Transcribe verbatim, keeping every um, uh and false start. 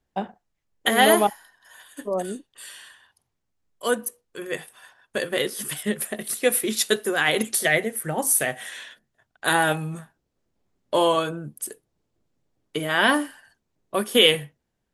Äh? Normal schon. Und wel- welch, wel- welcher Fisch hat nur eine kleine Flosse? Ähm, und ja, okay.